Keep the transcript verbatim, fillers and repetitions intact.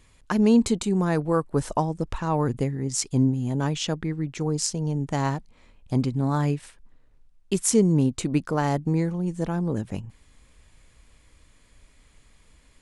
I mean to do my work with all the power there is in me, and I shall be rejoicing in that and in life. It's in me to be glad merely that I'm living.